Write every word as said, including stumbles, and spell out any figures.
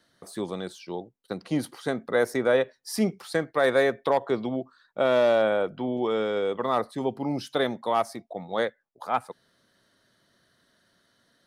Silva nesse jogo. Portanto, quinze por cento para essa ideia, cinco por cento para a ideia de troca do, uh, do uh, Bernardo Silva por um extremo clássico, como é o Rafa.